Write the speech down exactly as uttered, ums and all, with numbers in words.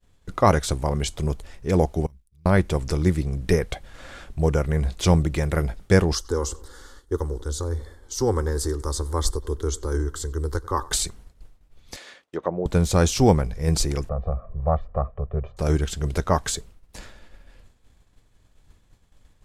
kahdeksan valmistunut elokuva Night of the Living Dead, modernin zombigenren perusteos, joka muuten sai Suomen ensi-iltansa vasta tuhatyhdeksänsataayhdeksänkymmentäkaksi. Joka muuten sai Suomen ensi-iltansa vasta tuhatyhdeksänsataayhdeksänkymmentäkaksi.